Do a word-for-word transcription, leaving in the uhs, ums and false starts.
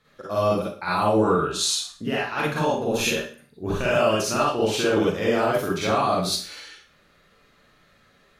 of hours. Yeah, I call it bullshit. Well, it's not bullshit with A I for jobs.